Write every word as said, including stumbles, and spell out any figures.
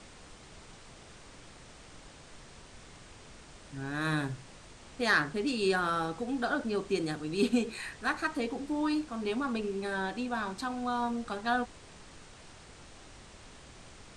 À, thế à, thế thì ờ, cũng đỡ được nhiều tiền nhỉ, bởi vì rác hát thế cũng vui. Còn nếu mà mình ờ, đi vào trong ờ, quán karaoke